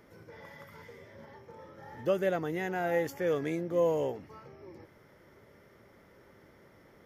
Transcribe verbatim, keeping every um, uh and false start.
dos de la mañana de este domingo